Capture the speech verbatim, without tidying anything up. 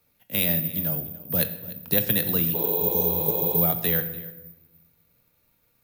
And, you know, but definitely go out there